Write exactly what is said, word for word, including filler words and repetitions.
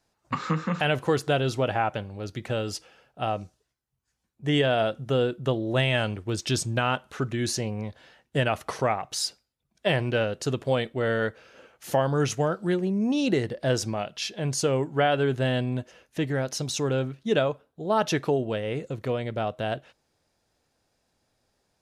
And of course, that is what happened, was because um, the uh, the the land was just not producing enough crops, and uh, to the point where farmers weren't really needed as much. And so rather than figure out some sort of, you know, logical way of going about that,